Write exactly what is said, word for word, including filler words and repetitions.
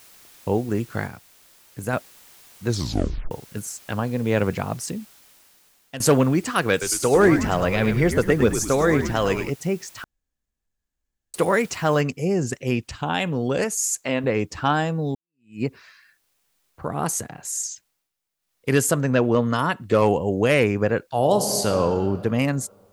Holy crap. Is that, this is, it's, am I going to be out of a job soon? And so when we talk about storytelling, storytelling, I mean, here's the thing with storytelling, storytelling, it takes time. Storytelling is a timeless and a timely process. It is something that will not go away, but it also demands